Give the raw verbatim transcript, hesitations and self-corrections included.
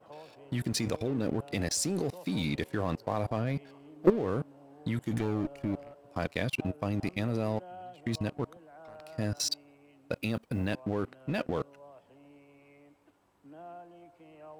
You can see the whole network in a single feed if you're on Spotify, or you could go to podcast and find the Anazal Ministries Network podcast, the A M P Network Network.